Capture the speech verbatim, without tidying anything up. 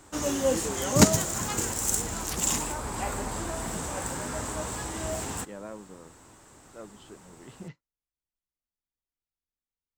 Yeah, that was a that was a shit movie.